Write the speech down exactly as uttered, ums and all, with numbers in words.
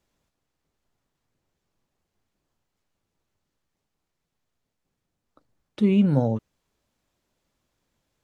对于某